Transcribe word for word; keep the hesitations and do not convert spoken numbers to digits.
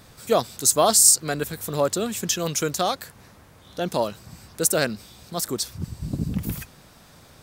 Ja, das war's im Endeffekt von heute. Ich wünsche dir noch einen schönen Tag. Dein Paul. Bis dahin. Mach's gut.